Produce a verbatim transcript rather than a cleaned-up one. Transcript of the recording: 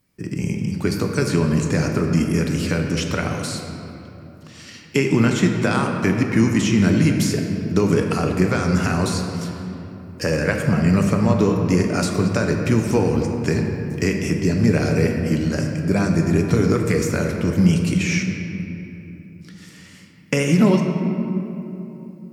in questa occasione il teatro di Richard Strauss, e una città per di più vicina a Lipsia, dove al Gewandhaus eh, Rachmaninov fa modo di ascoltare più volte e, e di ammirare il grande direttore d'orchestra Artur Nikisch. E inoltre